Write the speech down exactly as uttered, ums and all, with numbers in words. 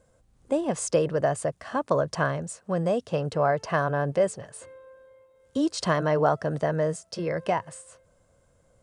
They have stayed with us a couple of times when they came to our town on business. Each time I welcomed them as dear guests.